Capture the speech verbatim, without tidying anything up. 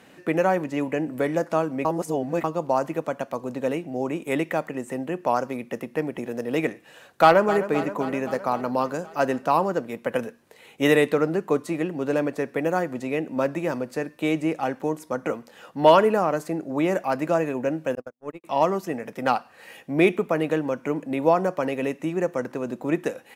பினராயி விஜயுடன் வெள்ளத்தால் மிக பாதிக்கப்பட்ட பகுதிகளை மோடி ஹெலிகாப்டரில் சென்று பார்வையிட்டு திட்டமிட்டிருந்த நிலையில் கனமழை பெய்து கொண்டிருந்த காரணமாக அதில் தாமதம் ஏற்பட்டது. இதனைத் தொடர்ந்து கொச்சியில் முதலமைச்சர் பினராயி விஜயன், மத்திய அமைச்சர் கே ஜே அல்போன்ஸ் மற்றும் மாநில அரசின் உயர் அதிகாரிகளுடன் பிரதமர் மோடி ஆலோசனை நடத்தினார். மீட்பு பணிகள் மற்றும் நிவாரண பணிகளை தீவிரப்படுத்துவது குறித்து